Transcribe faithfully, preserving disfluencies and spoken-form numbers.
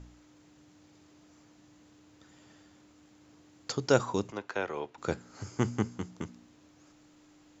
тут охотно коробка